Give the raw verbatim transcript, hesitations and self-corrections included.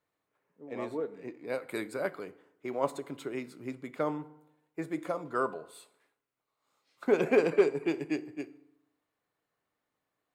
Well, and why wouldn't he? Yeah, exactly. He wants to control. He's he's become he's become Goebbels.